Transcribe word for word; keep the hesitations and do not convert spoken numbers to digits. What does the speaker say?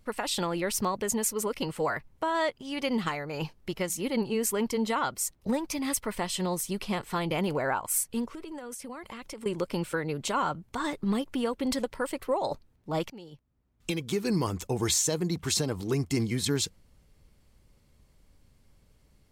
Professional your small business was looking for. But you didn't hire me because you didn't use LinkedIn Jobs. LinkedIn has professionals you can't find anywhere else, including those who aren't actively looking for a new job, but might be open to the perfect role, like me. In a given month, over seventy percent of LinkedIn users